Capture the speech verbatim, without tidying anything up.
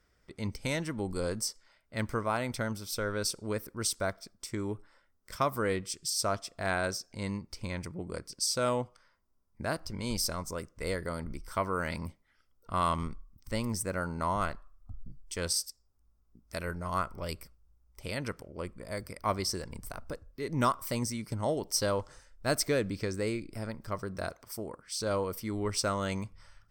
intangible goods and providing terms of service with respect to coverage such as intangible goods. So that to me sounds like they are going to be covering um, things that are not just that are not like tangible. Like, okay, obviously that means that, but it, not things that you can hold. So that's good because they haven't covered that before. So if you were selling